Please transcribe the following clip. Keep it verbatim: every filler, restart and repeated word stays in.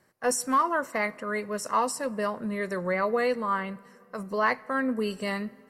A smaller factory was also built near the railway line of Blackburn-Wigan